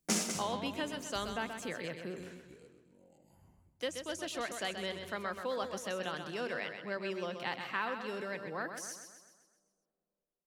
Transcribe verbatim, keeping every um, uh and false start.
all because of some bacteria poop. This was a short segment from our full episode on deodorant, where we look at how deodorant works,